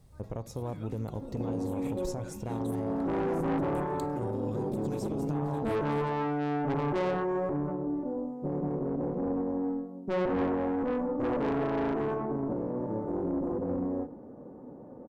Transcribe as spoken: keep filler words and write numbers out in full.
pracovat, budeme optimalizovat obsah stránek. Tím se dostáváme.